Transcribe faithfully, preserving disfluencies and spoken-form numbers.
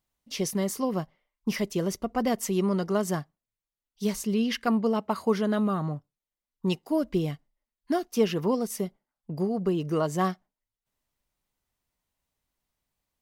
Честное слово, не хотелось попадаться ему на глаза. Я слишком была похожа на маму. Не копия, но те же волосы, губы и глаза.